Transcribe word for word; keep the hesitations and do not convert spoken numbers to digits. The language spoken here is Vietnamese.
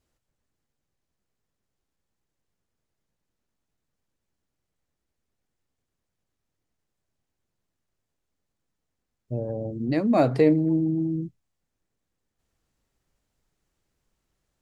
Ờ, nếu mà thêm